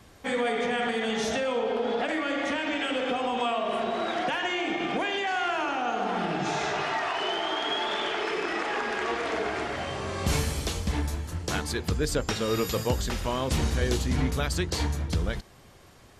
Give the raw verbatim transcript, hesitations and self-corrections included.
Heavyweight champion is still heavyweight champion of the Commonwealth, Danny Williams. That's it for this episode of the Boxing Files from K O T V Classics. Until next